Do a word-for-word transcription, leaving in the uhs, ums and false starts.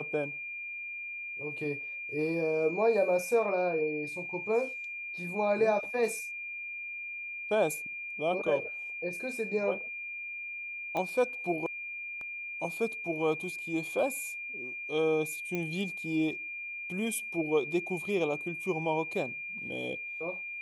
peine. Ok. Et euh, moi, il y a ma sœur là et son copain qui vont aller à Fès. Fès, Ouais. d'accord. Est-ce que c'est Ouais. bien? En fait, pour, en fait, pour euh, tout ce qui est Fès, euh, c'est une ville qui est plus pour euh, découvrir la culture marocaine. Mais Non.